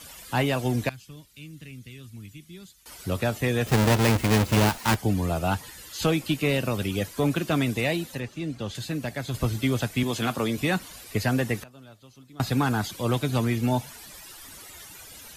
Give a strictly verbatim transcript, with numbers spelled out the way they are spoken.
Hay algún caso en treinta y dos municipios, lo que hace descender la incidencia acumulada. Soy Quique Rodríguez. Concretamente hay trescientos sesenta casos positivos activos en la provincia que se han detectado en las dos últimas semanas, o lo que es lo mismo,